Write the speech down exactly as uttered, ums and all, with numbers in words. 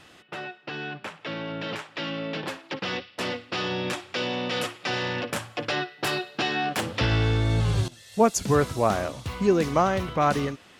What's Worthwhile? Healing mind, body, and